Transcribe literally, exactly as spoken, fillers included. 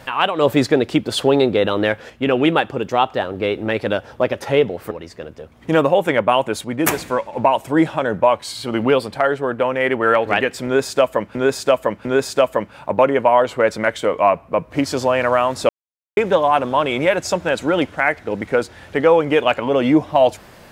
Now, I don't know if he's going to keep the swinging gate on there. You know, we might put a drop-down gate and make it a like a table for what he's going to do. You know, the whole thing about this, we did this for about three hundred bucks. So the wheels and tires were donated. We were able to right. get some of this stuff from this stuff from this stuff from a buddy of ours who had some extra uh, pieces laying around. So saved a lot of money, and yet it's something that's really practical because to go and get like a little U-Haul